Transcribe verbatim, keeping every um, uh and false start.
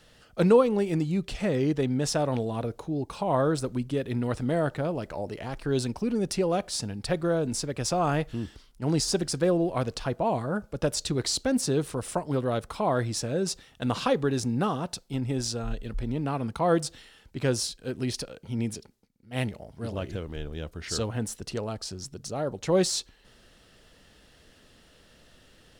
Annoyingly, in the U K, they miss out on a lot of cool cars that we get in North America, like all the Acuras, including the T L X and Integra and Civic S I. Hmm. The only Civics available are the Type R, but that's too expensive for a front-wheel drive car, he says, and the hybrid is not, in his uh, in opinion, not on the cards, because at least uh, he needs a manual, really. He'd like to have a manual, yeah, for sure. So hence the T L X is the desirable choice.